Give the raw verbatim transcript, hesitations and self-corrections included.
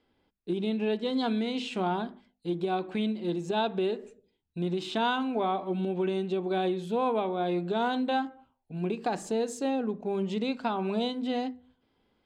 Eirindiro ry'enyamaishwa erya Queen Elizabeth nirishangwa omu burengye bwa izooba bwa Uganda omuri Kasese, Rukungiri, Kamwenje.